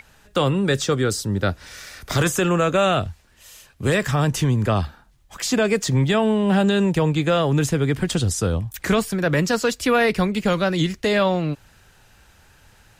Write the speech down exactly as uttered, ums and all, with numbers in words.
했던 매치업이었습니다. 바르셀로나가 왜 강한 팀인가 확실하게 증명하는 경기가 오늘 새벽에 펼쳐졌어요. 그렇습니다. 맨체스터 시티와의 경기 결과는 일 대 영.